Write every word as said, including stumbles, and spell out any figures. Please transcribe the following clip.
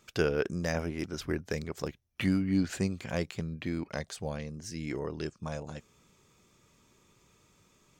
to navigate this weird thing of like, do you think I can do X, Y, and Z or live my life?